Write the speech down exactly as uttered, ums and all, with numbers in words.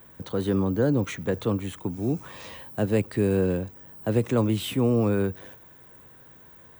Troisième mandat, donc je suis battante jusqu'au bout, avec, euh, avec l'ambition euh,